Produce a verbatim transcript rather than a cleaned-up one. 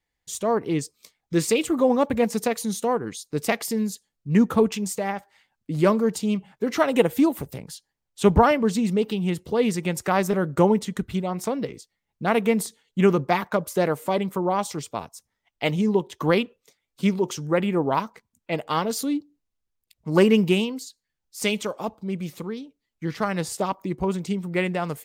start is the Saints were going up against the Texans starters. The Texans, new coaching staff, younger team, they're trying to get a feel for things. So Bryan Bresee making his plays against guys that are going to compete on Sundays, not against, you know, the backups that are fighting for roster spots. And he looked great. He looks ready to rock. And honestly, late in games, Saints are up maybe three. You're trying to stop the opposing team from getting down the